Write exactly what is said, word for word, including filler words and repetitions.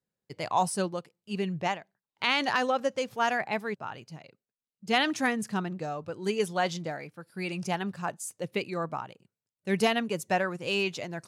they also look even better. And I love that they flatter every body type. Denim trends come and go, but Lee is legendary for creating denim cuts that fit your body. Their denim gets better with age, and their